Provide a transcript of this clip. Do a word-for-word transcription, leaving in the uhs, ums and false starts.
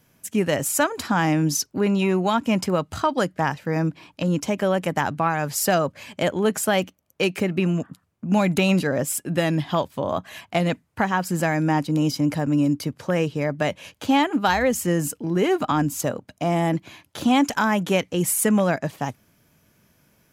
Ask you this. Sometimes when you walk into a public bathroom and you take a look at that bar of soap, it looks like it could be m- more dangerous than helpful. And it perhaps is our imagination coming into play here. But can viruses live on soap? And can't I get a similar effect?